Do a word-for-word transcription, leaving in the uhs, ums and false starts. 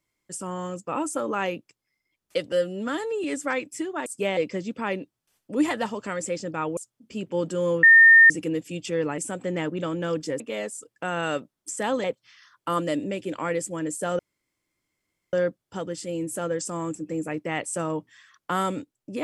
songs, but also like if the money is right too, like yeah, because you probably we had that whole conversation about what people doing with music in the future, like something that we don't know. Just I guess uh, sell it. Um, that making artists want to sell their publishing, sell their songs and things like that. So, um, yeah.